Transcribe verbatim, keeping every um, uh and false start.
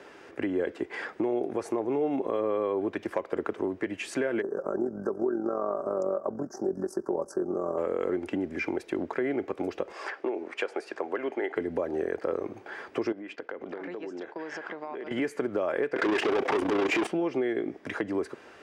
предприятий. Но в основном э, вот эти факторы, которые вы перечисляли, они довольно э, обычные для ситуации на рынке недвижимости Украины, потому что, ну, в частности, там валютные колебания, это тоже вещь такая довольно... Реестры, коли закрывали. Реестры, да, это, конечно, вопрос был очень сложный, приходилось